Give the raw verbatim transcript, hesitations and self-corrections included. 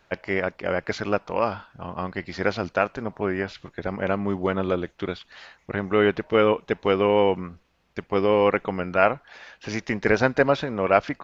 que, a que había que hacerla toda, a- aunque quisieras saltarte no podías porque eran, eran muy buenas las lecturas. Por ejemplo, yo te puedo, te puedo, mm, te puedo recomendar, o sea, si te interesan temas etnográficos,